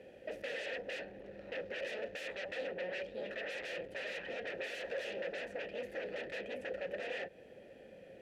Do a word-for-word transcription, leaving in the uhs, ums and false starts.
ก็อยู่บนเวทีค่ะจะให้แบบว่าตัวเองแบบว่าสวยที่สุดและดีที่สุดของตัวเอง